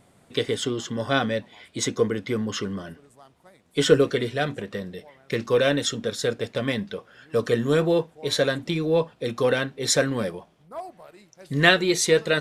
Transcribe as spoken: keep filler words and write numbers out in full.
que Jesús, Mohammed, y se convirtió en musulmán. Eso es lo que el Islam pretende, que el Corán es un tercer testamento. Lo que el nuevo es al antiguo, el Corán es al nuevo. Nadie se ha transformado